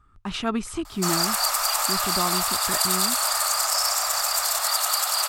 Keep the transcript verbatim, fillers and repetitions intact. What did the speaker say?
I shall be sick, you know, little Dolly said threateningly.